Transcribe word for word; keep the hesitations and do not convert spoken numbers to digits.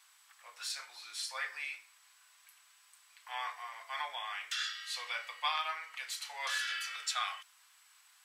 of the cymbals is slightly uh, uh, unaligned so that the bottom gets tossed into the top.